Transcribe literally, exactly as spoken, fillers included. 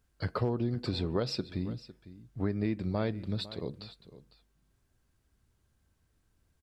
According to the recipe, we need mild mustard.